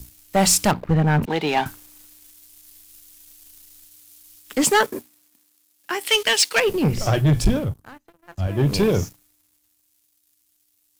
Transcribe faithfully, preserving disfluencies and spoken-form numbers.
They're stuck with an Aunt Lydia. Isn't that... I think that's great news. I do too. I, think that's I do news. too.